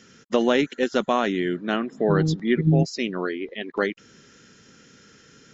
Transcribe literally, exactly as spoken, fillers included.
The lake is a bayou known for its beautiful scenery and great